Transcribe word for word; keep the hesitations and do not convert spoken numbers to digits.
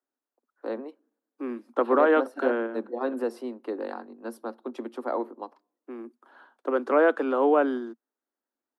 فاهمني؟ إمم، طب حاجات ورأيك مثلًا behind the scene كده يعني، الناس ما تكونش بتشوفها أوي في المطعم. إمم، طب أنت رأيك اللي هو ال